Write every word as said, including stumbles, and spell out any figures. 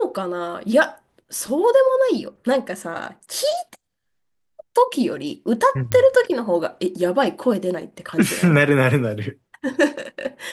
そうかな。いや、そうでもないよ。なんかさ、聞いた時より歌ってる時の方が、え、やばい、声出ないって感じだよね。なるなるなる。